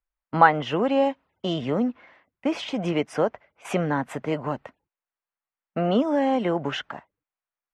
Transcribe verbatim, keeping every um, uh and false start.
Маньчжурия, июнь тысяча девятьсот семнадцатый год. Милая Любушка,